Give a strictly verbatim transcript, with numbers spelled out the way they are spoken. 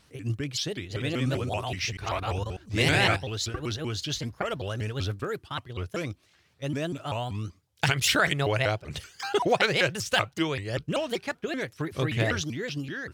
in big cities. I mean, in Milwaukee, Chicago, Minneapolis, it was, it was just incredible. I mean, it was a very popular thing. And then, um, I'm sure I know what happened. Why they had to stop doing it. No, they kept doing it for, for okay. years and years and years.